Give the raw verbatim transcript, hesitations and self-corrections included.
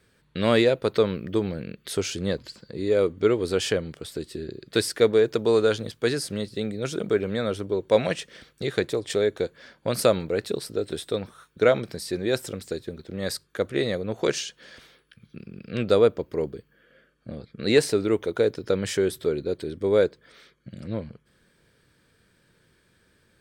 Но я потом думаю, слушай, нет, я беру, возвращаю ему просто эти... То есть, как бы это было даже не с позиции, мне эти деньги нужны были, мне нужно было помочь, и хотел человека... Он сам обратился, да, то есть он грамотность инвестором стать, он говорит, у меня есть скопление, я говорю, ну хочешь, ну давай попробуй. Вот. Но если вдруг какая-то там еще история, да, то есть бывает, ну...